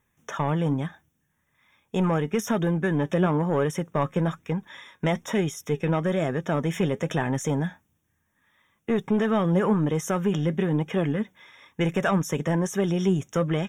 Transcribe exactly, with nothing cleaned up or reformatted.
Ta linje. I morges hadde hun bundet det lange håret sitt bak i nakken med et tøystykke hun hadde revet av de fillete klærne sine. Uten det vanlige omrisset av ville brune krøller, virket ansiktet hennes veldig lite og blekt.